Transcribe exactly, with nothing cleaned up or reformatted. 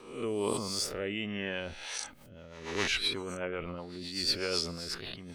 вот, настроение больше всего, наверное, у людей связаны с какими-то